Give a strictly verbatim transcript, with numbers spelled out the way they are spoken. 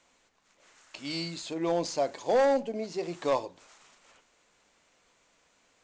qui, selon sa grande miséricorde,